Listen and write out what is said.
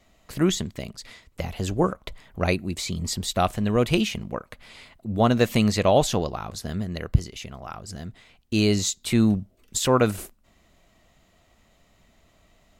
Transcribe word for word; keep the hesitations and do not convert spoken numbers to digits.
through some things. That has worked, right? We've seen some stuff in the rotation work. One of the things it also allows them, and their position allows them, is to sort of